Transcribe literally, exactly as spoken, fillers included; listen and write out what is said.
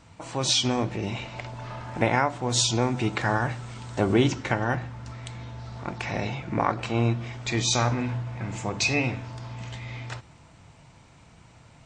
For Snoopy, the Alpha Snoopy card, the red card. Okay, marking two thousand fourteen.